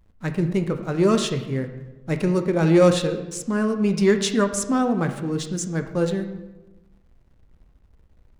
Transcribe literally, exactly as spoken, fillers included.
I can think of Alyosha here. I can look at Alyosha. Smile at me, dear. Cheer up. Smile at my foolishness and my pleasure.